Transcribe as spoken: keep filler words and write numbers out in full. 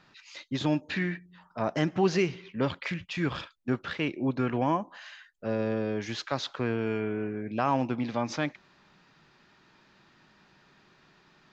Ils ont pu euh, imposer leur culture de près ou de loin euh, jusqu'à ce que là, en deux mille vingt-cinq,